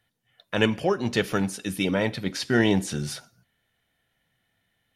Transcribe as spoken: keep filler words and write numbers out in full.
An important difference is the amount of experiences.